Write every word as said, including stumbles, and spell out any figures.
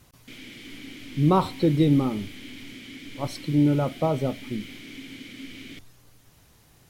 Marthe dément, parce qu'il ne l'a pas appris.